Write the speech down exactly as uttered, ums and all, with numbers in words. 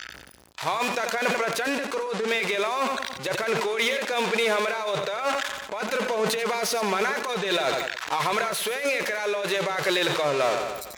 हम तखन प्रचंड क्रोध में गेलहुँ जखन कोरियर कंपनी हमरा ओतऽ पत्र पहुँचेबासँ मना कऽ देलक आ हमरा स्वयं एकरा लऽ जेबाक लेल कहलक।